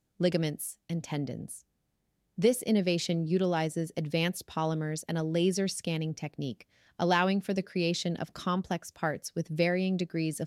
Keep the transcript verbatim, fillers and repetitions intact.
ligaments, and tendons. This innovation utilizes advanced polymers and a laser scanning technique, allowing for the creation of complex parts with varying degrees of